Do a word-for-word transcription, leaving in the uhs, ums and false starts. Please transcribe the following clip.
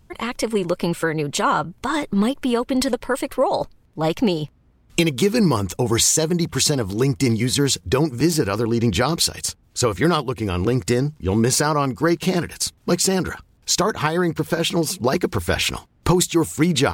actively looking for a new job, but might be open to the perfect role, like me. In a given month, over seventy percent of LinkedIn users don't visit other leading job sites. So if you're not looking on LinkedIn, you'll miss out on great candidates like Sandra. Start hiring professionals like a professional. Post your free job